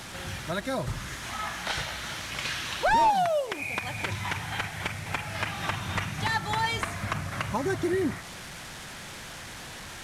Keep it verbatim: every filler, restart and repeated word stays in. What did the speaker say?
Let it go. Woo! Good job, boys. How'd that get in?